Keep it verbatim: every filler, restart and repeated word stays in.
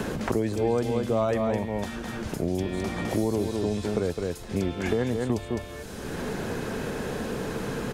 proizvodnji gajimo uz kukuruz, suncokret i pšenicu.